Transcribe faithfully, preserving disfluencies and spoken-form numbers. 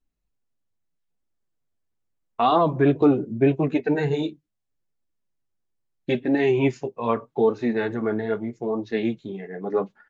हाँ बिल्कुल बिल्कुल, कितने ही कितने ही कोर्सेज हैं जो मैंने अभी फोन से ही किए हैं। मतलब